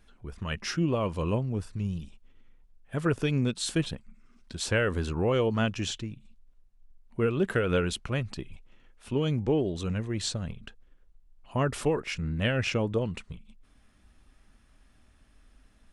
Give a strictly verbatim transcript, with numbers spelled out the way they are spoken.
with my true love along with me, everything that's fitting to serve his royal majesty. Where liquor there is plenty, flowing bowls on every side, hard fortune ne'er shall daunt me.